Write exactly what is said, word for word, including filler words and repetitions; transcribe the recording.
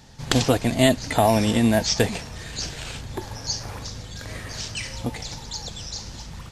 There's like an ant colony in that stick. Okay.